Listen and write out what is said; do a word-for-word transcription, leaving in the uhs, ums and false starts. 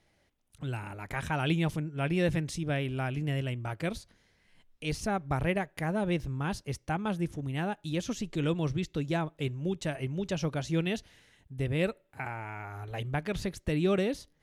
la, la caja, la línea, la línea defensiva y la línea de linebackers, esa barrera cada vez más está más difuminada, y eso sí que lo hemos visto ya en, mucha, en muchas ocasiones, de ver a linebackers exteriores